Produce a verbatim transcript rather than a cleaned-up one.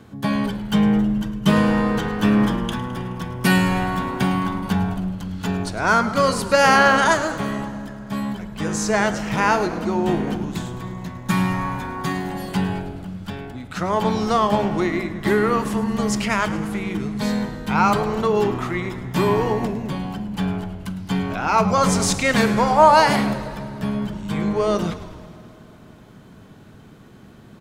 Time goes by, I guess that's how it goes. We've come a long way, girl, from those cotton fields out on Old Creek Road. I was a skinny boy, you were the